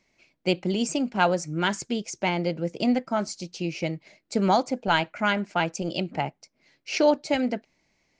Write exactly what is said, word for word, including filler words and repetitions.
Their policing powers must be expanded within the Constitution to multiply crime-fighting impact. Short-term